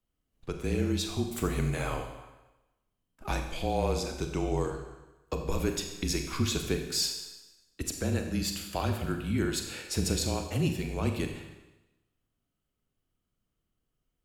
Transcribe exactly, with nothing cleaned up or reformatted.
But there is hope for him now. I pause at the door. Above it is a crucifix. It's been at least five hundred years since I saw anything like it.